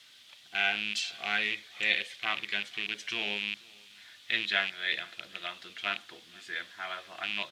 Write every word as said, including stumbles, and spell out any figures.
and I hear it's apparently going to be withdrawn in January and put in the London Transport Museum. However, I'm not